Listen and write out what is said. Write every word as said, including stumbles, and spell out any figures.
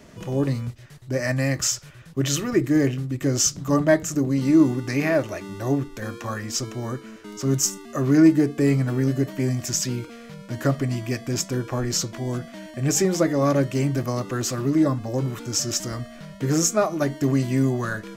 porting the N X, which is really good because going back to the Wii U, they had like no third-party support. So it's a really good thing and a really good feeling to see the company get this third-party support. And it seems like a lot of game developers are really on board with the system, because it's not like the Wii U where